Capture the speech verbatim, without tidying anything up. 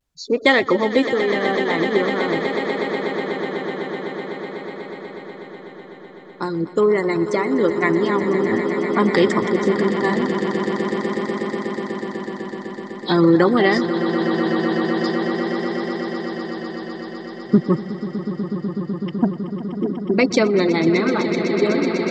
Chứ chắc là cũng không biết tôi ờ, làm cái gì đâu ha. Ờ, tôi là làm trái ngược ngành với ông luôn á. Ông kỹ thuật thì tôi kinh tế. Ừ, đúng rồi đó. Bác Trâm là làm méo lại thế giới.